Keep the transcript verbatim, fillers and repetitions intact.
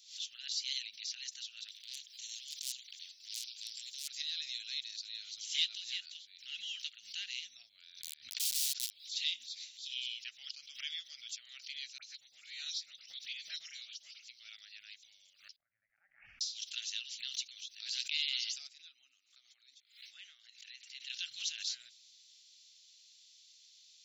estas horas, si hay alguien que sale a estas horas a correr. García ya le dio el aire de salir a las dos y media de la mañana. Cierto, cierto. Sí. No le hemos vuelto a preguntar, ¿eh? No, pues... No. ¿Sí? Sí, sí. Y tampoco es tanto premio cuando Chema Martínez hace corridas en otro continente ha corrido a las cuatro o cinco de la mañana ahí por los parques de Caracas. Ostras, he alucinado, chicos. De verdad que... Has estado haciendo el mono, nunca mejor dicho. Bueno, entre, entre otras cosas. Pero...